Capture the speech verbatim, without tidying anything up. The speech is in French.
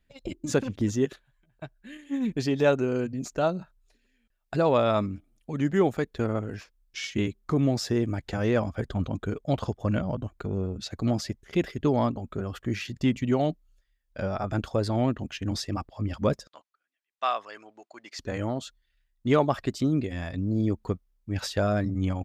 Ça fait plaisir. J'ai l'air de d'une star. Alors, hem, au début, en fait, heu, j j'ai commencé ma carrière, en fait, en tant qu'entrepreneur. Donc, heu, ça a commencé très, très tôt, hein. Donc, heu, lorsque j'étais étudiant, heu, à vingt-trois ans, donc j'ai lancé ma première boîte. Donc, pas vraiment beaucoup d'expérience, ni en marketing, heu, ni au commercial, ni en